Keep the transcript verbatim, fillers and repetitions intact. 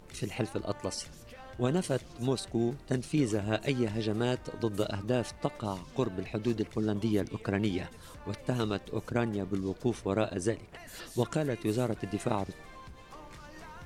في الحلف الأطلسي، ونفت موسكو تنفيذها أي هجمات ضد أهداف تقع قرب الحدود البولندية الأوكرانية، واتهمت أوكرانيا بالوقوف وراء ذلك. وقالت وزارة الدفاع